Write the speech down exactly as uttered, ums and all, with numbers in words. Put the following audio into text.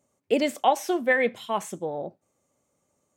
It is also very possible